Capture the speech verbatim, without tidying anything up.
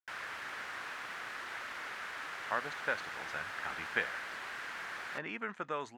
harvest festivals, and county fairs. And even for those